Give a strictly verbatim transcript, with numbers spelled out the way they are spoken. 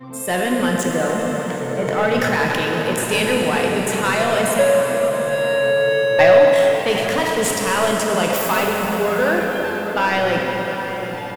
Seven months ago. It's already cracking. It's standard white. The tile is tile. They cut this tile into like five and a quarter by like